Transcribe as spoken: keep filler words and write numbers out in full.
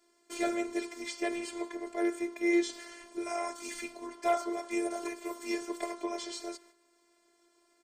especialmente el cristianismo, que me parece que es la dificultad o la piedra de tropiezo para todas estas